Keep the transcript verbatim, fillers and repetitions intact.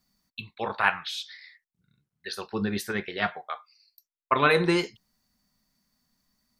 importants des del punt de vista d'aquella època. Parlarem de